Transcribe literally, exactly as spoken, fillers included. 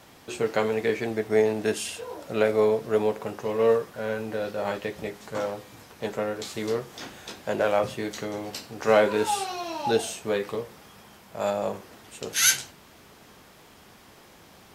For communication between this Lego remote controller and uh, the HiTechnic uh, infrared receiver, and allows you to drive this this vehicle. Uh, so